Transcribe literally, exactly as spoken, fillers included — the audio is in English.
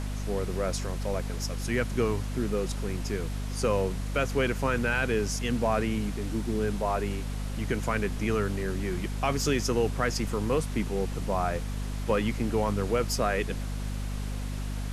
for the restaurants, all that kind of stuff. So you have to go through those clean too. So the best way to find that is InBody. You can Google InBody. You can find a dealer near you. Obviously, it's a little pricey for most people to buy, but you can go on their website